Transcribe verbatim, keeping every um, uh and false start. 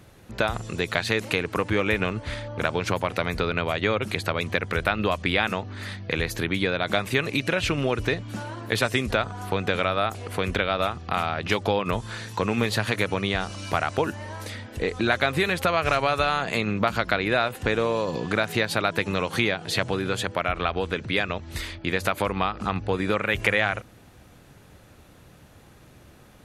de cassette que el propio Lennon grabó en su apartamento de Nueva York, que estaba interpretando a piano el estribillo de la canción, y tras su muerte esa cinta fue entregada, fue entregada a Yoko Ono con un mensaje que ponía para Paul. Eh, la canción estaba grabada en baja calidad, pero gracias a la tecnología se ha podido separar la voz del piano y de esta forma han podido recrear